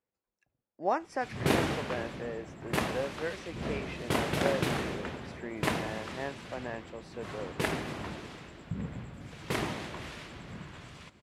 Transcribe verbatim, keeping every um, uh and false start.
One such potential benefit is the diversification of revenue streams and enhanced financial stability.